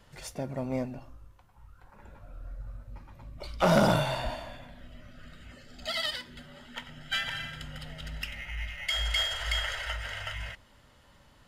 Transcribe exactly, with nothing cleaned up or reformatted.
Que está bromeando. Ah.